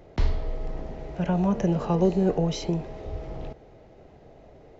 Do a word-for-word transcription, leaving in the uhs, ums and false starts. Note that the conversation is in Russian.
ароматы на холодную осень